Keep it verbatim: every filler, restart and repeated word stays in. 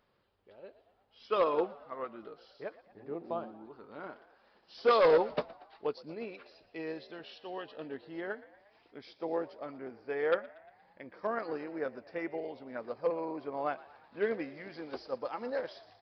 Got it? So, how do I do this? Yep, you're doing fine. Ooh, look at that. So, what's neat is there's storage under here, there's storage under there, and currently we have the tables and we have the hose and all that. You're going to be using this stuff, but I mean, there's